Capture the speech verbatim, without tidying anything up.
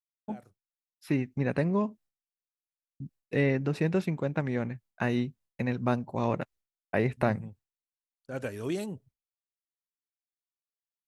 Claro. Sí, mira, tengo eh, doscientos cincuenta millones ahí en el banco ahora. Ahí están. Ujú. O sea, te ha ido bien.